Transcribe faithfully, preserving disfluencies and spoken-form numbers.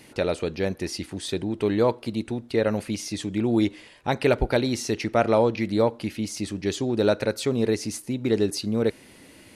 Alla sua gente si fu seduto, gli occhi di tutti erano fissi su di lui. Anche l'Apocalisse ci parla oggi di occhi fissi su Gesù, dell'attrazione irresistibile del Signore